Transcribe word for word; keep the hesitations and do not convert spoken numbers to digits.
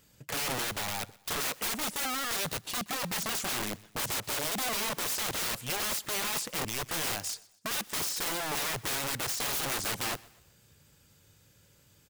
God will God. So for everything you need to keep your business running with up to eighty-nine percent off U S P S and U P S. Let the same no-brainer decision is over.